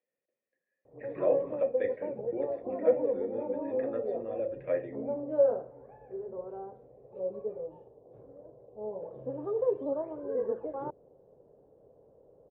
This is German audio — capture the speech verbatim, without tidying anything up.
Es laufen abwechselnd Kurz- und Langfilme mit internationaler Beteiligung.